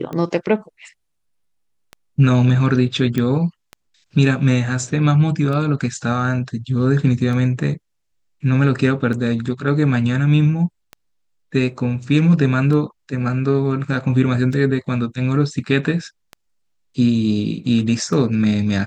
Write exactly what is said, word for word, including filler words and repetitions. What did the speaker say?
no te preocupes. No, mejor dicho, yo, mira, me dejaste más motivado de lo que estaba antes. Yo definitivamente no me lo quiero perder. Yo creo que mañana mismo te confirmo, te mando, te mando la confirmación de, de cuando tengo los tiquetes y, y listo, me, me